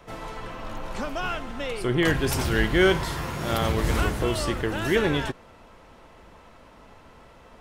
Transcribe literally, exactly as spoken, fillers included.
Command me. So here, this is very good. Uh, we're gonna go Foe Seeker. Really need to